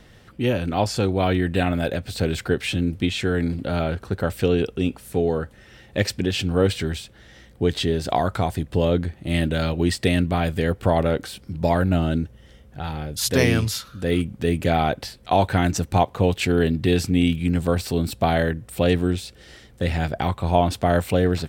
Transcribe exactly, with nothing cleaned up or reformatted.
Yeah, and also while you're down in that episode description, be sure and uh, click our affiliate link for Expedition Roasters, which is our coffee plug, and uh, we stand by their products, bar none. Uh, Stands. They, they they got all kinds of pop culture and Disney, Universal-inspired flavors. They have alcohol-inspired flavors.